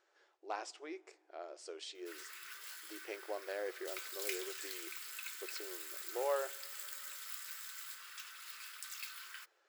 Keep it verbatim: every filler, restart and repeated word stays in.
last week. Uh, so she is the pink one there, if you're unfamiliar with the Splatoon lore.